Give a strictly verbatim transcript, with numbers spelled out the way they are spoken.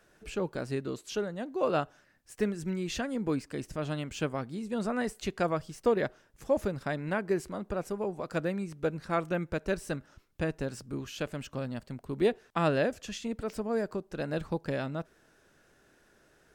przy okazji do strzelenia gola. Z tym zmniejszaniem boiska i stwarzaniem przewagi związana jest ciekawa historia. W Hoffenheim Nagelsmann pracował w akademii z Bernhardem Petersem. Peters był szefem szkolenia w tym klubie, ale wcześniej pracował jako trener hokeja na